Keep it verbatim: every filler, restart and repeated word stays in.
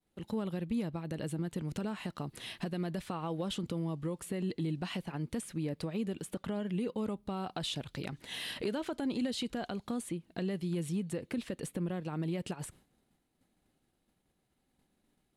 القوى الغربية بعد الأزمات المتلاحقة. هذا ما دفع واشنطن وبروكسل للبحث عن تسوية تعيد الاستقرار لأوروبا الشرقية، إضافة إلى الشتاء القاسي الذي يزيد كلفة استمرار العمليات العسكرية